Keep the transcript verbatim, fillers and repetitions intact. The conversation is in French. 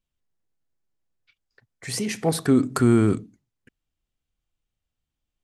Tu sais, je pense que, que